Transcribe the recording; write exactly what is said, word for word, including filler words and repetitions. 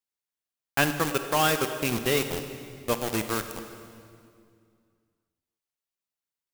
and from the tribe of King David, the Holy Virgin.